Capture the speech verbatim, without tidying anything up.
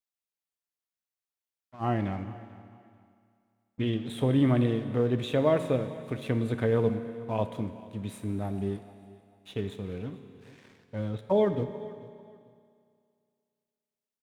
Aynen. Bir sorayım, hani, böyle bir şey varsa fırçamızı kayalım hatun gibisinden bir şey sorarım. Eee, sordum.